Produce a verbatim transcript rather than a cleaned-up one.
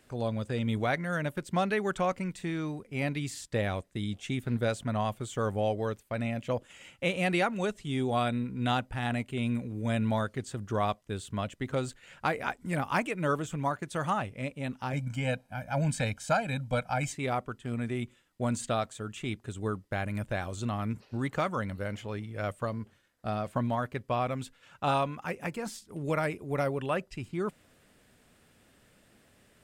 along with Amy Wagner. And if it's Monday, we're talking to Andy Stout, the Chief Investment Officer of Allworth Financial. Hey, Andy, I'm with you on not panicking when markets have dropped this much because I, I you know, I get nervous when markets are high, and, and I get, I, I won't say excited, but I see opportunity when stocks are cheap because we're batting a thousand on recovering eventually uh, from uh, from market bottoms. Um, I, I guess what I what I would like to hear